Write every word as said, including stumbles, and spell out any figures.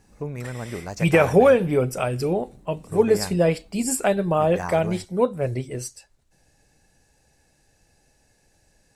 Wiederholen wir uns also, obwohl es vielleicht dieses eine Mal gar nicht notwendig ist.